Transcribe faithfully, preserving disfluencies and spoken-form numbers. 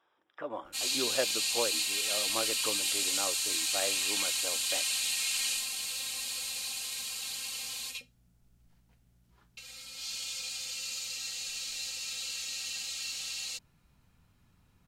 Come on, you have the point. Our market commentator now saying buying rumors sells facts.